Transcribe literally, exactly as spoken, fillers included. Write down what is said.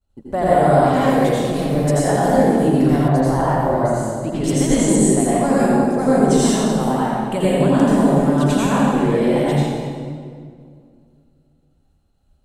better off switching to other e-commerce platforms because businesses that grow, grow with Shopify. Get one dollar per month trial period